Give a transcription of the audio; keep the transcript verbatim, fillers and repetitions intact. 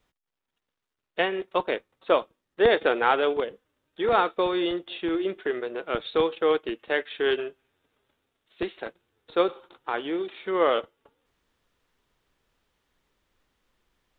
And okay, so there's another way. You are going to implement a social detection system. So are you sure